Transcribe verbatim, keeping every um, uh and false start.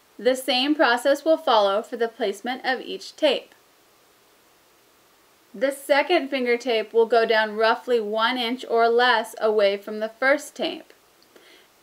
The same process will follow for the placement of each tape. The second finger tape will go down roughly one inch or less away from the first tape.